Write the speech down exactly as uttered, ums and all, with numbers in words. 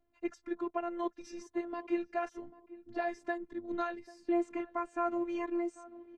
Explicó para Notisistema que el caso ya está en tribunales. Es que el pasado viernes